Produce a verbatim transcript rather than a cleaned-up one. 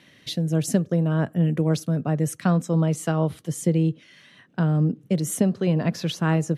Are simply not an endorsement by this council, myself, the city. Um, it is simply an exercise of